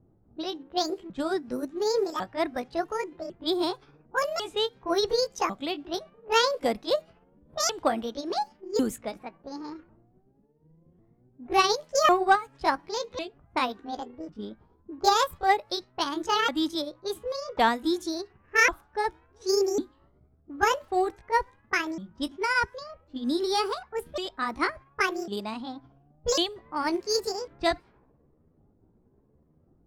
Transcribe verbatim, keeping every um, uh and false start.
Chocolate drink जो दूध में मिलाकर बच्चों को देते हैं, उनमें से कोई भी चॉकलेट ड्रिंक ग्राइंड करके सेम क्वांटिटी में यूज कर सकते हैं। ग्राइंड किया हुआ चॉकलेट ड्रिंक साइड में रख दीजिए। गैस पर एक पैन चढ़ा दीजिए। इसमें डाल दीजिए हाफ कप चीनी, वन फोर्थ कप पानी। जितना आपने चीनी लिया है उससे आधा पानी लेना है। फ्लेम ऑन कीजिए। जब